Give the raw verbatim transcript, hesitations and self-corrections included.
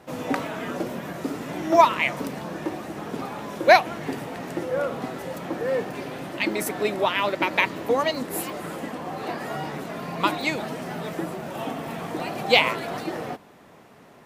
Wild. Well, I'm basically wild about that performance. About you. Yeah.